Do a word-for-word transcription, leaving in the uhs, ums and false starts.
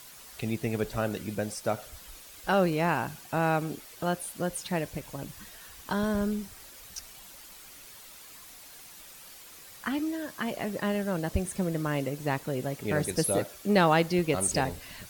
Can you think of a time that you've been stuck? Oh yeah. Um, let's let's try to pick one. Um, I'm not. I, I I don't know. Nothing's coming to mind exactly. Like you for a specific. No, I do get I'm stuck. Kidding.